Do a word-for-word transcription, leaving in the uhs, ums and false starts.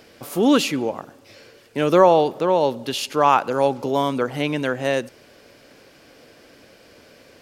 how foolish you are. You know, they're all they're all distraught, they're all glum, they're hanging their heads.